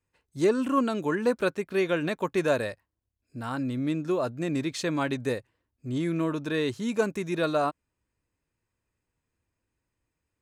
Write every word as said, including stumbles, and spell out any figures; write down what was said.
ಎಲ್ರೂ ನಂಗ್ ಒಳ್ಳೆ ಪ್ರತಿಕ್ರಿಯೆಗಳ್ನೇ ಕೊಟ್ಟಿದಾರೆ. ನಾನ್ ನಿಮ್ಮಿಂದ್ಲೂ ಅದ್ನೇ ನಿರೀಕ್ಷೆ ಮಾಡಿದ್ದೆ, ನೀವ್ ನೋಡುದ್ರೆ ಹೀಗಂತಿದೀರಲ!